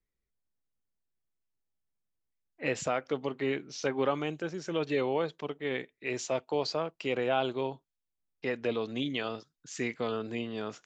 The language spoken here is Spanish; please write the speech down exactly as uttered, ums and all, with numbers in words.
Exacto, porque seguramente si se los llevó es porque esa cosa quiere algo que de los niños, sí, con los niños.